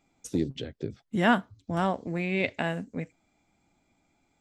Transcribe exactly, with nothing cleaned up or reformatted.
the objective. Yeah. Well, we uh we